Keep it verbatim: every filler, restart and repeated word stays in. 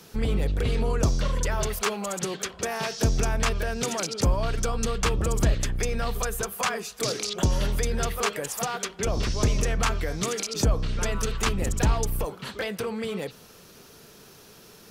Mine primul loc, ia-uzi cum mă duc pe altă planetă, nu mă întorc. Domnul W, vino fă să faci twerk, vino fă că-ți fac loc. Mi-ntreb că nu-i joc, pentru tine dau foc, pentru mine